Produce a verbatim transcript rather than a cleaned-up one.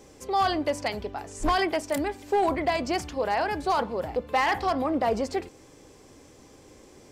Small intestine के पास। Small intestine में food digest हो रहा है और एब्जॉर्ब हो रहा है, तो पैराथॉर्मोन डाइजेस्टेड